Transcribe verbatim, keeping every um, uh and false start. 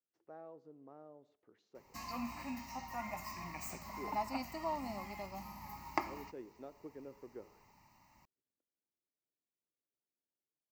thousand miles per second. 좀 큰 첩장 같이 생겼어. 나중에 뜨거우면 여기다가. Let me tell you, it's not quick enough for God.